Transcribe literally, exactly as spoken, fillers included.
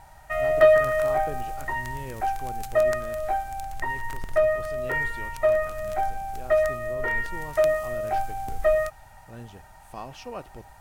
Na druhej strane chápem, že ak nie je očkovanie povinné, niekto sa proste nemusí očkovať, ak nechce. Ja s tým veľmi nesúhlasím, ale rešpektujem to. Lenže falšovať pod